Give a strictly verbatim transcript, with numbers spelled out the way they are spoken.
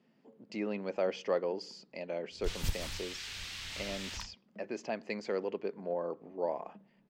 dealing with our struggles and our circumstances. And at this time, things are a little bit more raw.